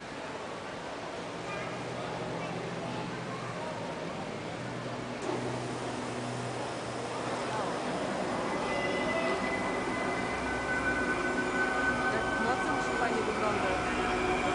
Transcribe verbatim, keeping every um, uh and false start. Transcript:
Jak na tym szukanie wygląda.